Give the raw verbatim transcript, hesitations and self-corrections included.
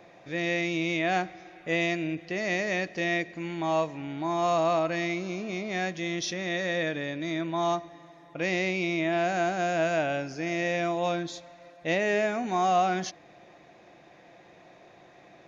via انتتك مضمارية جشيرني ماريا زيوش إماش